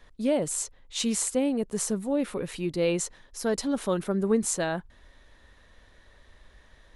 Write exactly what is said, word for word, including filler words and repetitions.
Yes, she's staying at the Savoy for a few days, so I telephoned from the Windsor.